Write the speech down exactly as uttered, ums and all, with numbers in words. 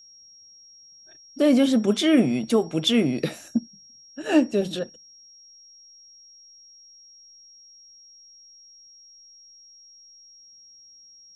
对，就是不至于，就不至于，就是